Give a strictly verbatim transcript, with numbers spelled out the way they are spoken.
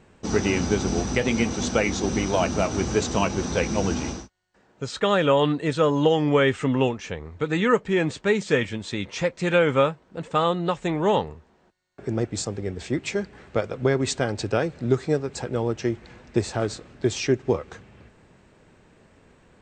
Pretty invisible. Getting into space will be like that with this type of technology. The Skylon is a long way from launching, but the European Space Agency checked it over and found nothing wrong. It may be something in the future, but where we stand today, looking at the technology, this has, this should work.